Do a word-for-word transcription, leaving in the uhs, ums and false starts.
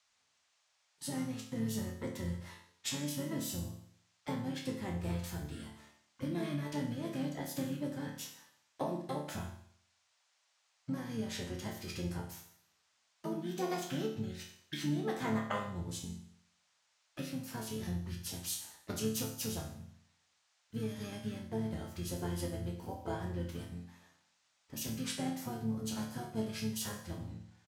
Sei nicht böse, bitte. Scheiße ist so. Er möchte kein Geld von dir. Immerhin hat er mehr Geld als der liebe Gott. Und Oprah. Maria schüttelt heftig den Kopf. Bonita, das geht nicht. Ich nehme keine Almosen. Ich umfasse ihren Bizeps und sie zuckt zusammen. Wir reagieren beide auf diese Weise, wenn wir grob behandelt werden. Das sind die Spätfolgen unserer körperlichen Misshandlungen.